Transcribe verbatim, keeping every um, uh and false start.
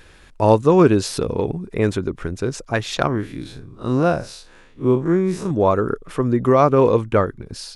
"Although it is so," answered the princess, "I shall refuse him, unless you will bring me some water from the Grotto of Darkness."